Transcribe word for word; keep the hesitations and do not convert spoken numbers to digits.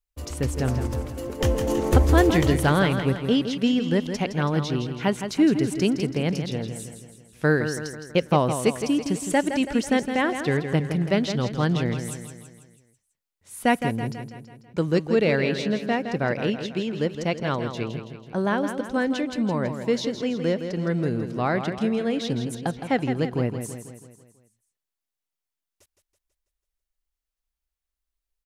system. A plunger designed with H V lift technology has two distinct advantages. First, it falls sixty to seventy percent faster than conventional plungers. Second, the liquid aeration effect of our H V lift technology allows the plunger to more efficiently lift and remove large accumulations of heavy liquids.